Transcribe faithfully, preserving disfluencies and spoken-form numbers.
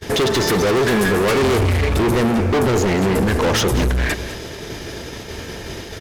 Češće su zabeleženi govorili idem u bazene na Košutnjak.